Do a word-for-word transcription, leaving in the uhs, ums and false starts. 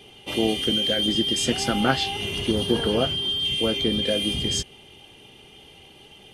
pour que nous avons visité cinq cents marches qui ont côtoie, pour que nous avons visité